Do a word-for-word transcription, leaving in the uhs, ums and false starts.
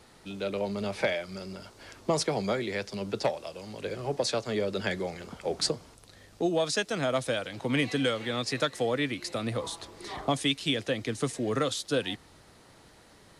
Eller om en affär, men man ska ha möjligheten att betala dem, och det hoppas jag att han gör den här gången också. Oavsett den här affären kommer inte Löfgren att sitta kvar i riksdagen i höst. Han fick helt enkelt för få röster.